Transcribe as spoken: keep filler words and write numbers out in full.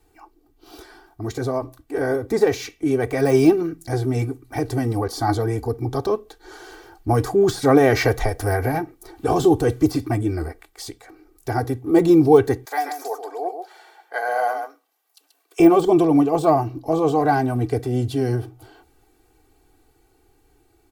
Most ez a tízes évek elején ez még hetvennyolc százalékot mutatott, majd húszra leesett hetvenre, de azóta egy picit megint növekszik. Tehát itt megint volt egy trendforduló. Én azt gondolom, hogy az a, az, az arány, amiket így